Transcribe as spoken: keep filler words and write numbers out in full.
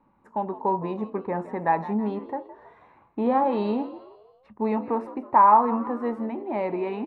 do Covid, porque a ansiedade imita, e aí, tipo, iam pro hospital e muitas vezes nem era, e aí,